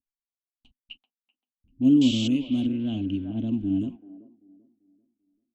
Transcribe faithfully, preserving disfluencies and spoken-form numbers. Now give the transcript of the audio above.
moluorore mar rangi marambulu